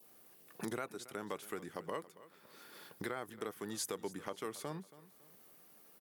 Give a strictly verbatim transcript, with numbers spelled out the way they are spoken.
Gra też trębacz Freddie Hubbard, gra wibrafonista Bobby Hutcherson,